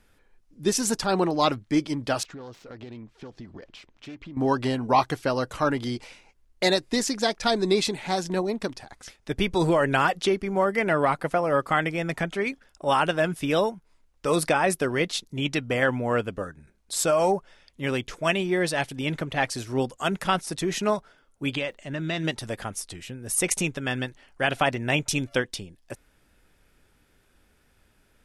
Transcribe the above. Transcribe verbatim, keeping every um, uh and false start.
This is a time when a lot of big industrialists are getting filthy rich. J P Morgan, Rockefeller, Carnegie. And at this exact time, the nation has no income tax. The people who are not J P Morgan or Rockefeller or Carnegie in the country, a lot of them feel those guys, the rich, need to bear more of the burden. So nearly twenty years after the income tax is ruled unconstitutional, we get an amendment to the Constitution, the sixteenth Amendment, ratified in nineteen thirteen.